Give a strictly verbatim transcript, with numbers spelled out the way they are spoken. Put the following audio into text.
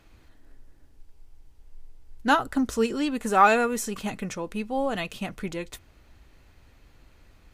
Not completely, because I obviously can't control people and I can't predict